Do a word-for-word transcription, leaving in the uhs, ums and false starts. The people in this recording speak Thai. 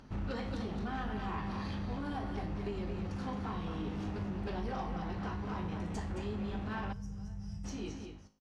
ละเอียดมากเลยค่ะเพราะว่าอย่างเรียนเข้าไปเวลาที่เราออกมาแล้วกลับเข้าไปเนี่ยจะจัดไว้เนียนมากฉีด